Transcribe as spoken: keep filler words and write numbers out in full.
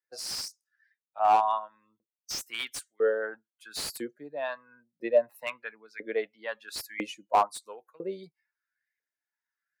um, states were just stupid and didn't think that it was a good idea just to issue bonds locally.